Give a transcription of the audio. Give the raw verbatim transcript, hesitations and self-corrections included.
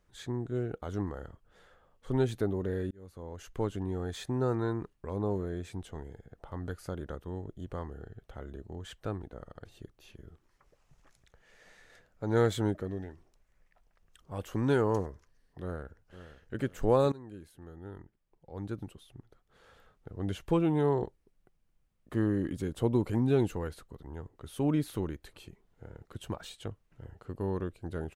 싱글 아줌마야. 소녀시대 노래에 이어서 슈퍼주니어의 신나는 런어웨이 신청해 밤백살이라도 이 밤을 달리고 싶답니다. 히읗히읗. 안녕하십니까 노님. 아 좋네요. 네, 네. 이렇게 네. 좋아하는 게 있으면은 언제든 좋습니다. 네, 근데 슈퍼주니어 그 이제 저도 굉장히 좋아했었거든요. 그 쏘리 쏘리 특히 네, 그 춤 아시죠? 네, 그거를 굉장히